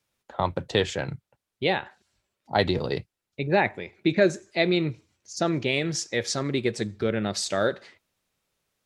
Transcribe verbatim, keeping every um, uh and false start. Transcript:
competition. Yeah. Ideally. Exactly. Because, I mean, some games, if somebody gets a good enough start,